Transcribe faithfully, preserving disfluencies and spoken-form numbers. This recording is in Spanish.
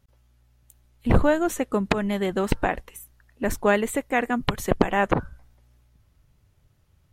El juego se compone de dos partes, las cuales se cargan por separado.